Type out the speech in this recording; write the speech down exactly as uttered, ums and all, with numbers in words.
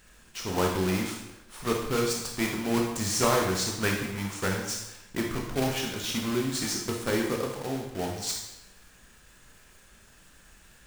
True, I believe, for a person to be the more desirous of making new friends in proportion as she loses the favour of old ones.